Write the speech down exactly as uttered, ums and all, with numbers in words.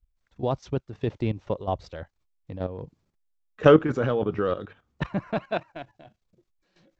what's with the fifteen foot lobster? You know, Coke is a hell of a drug.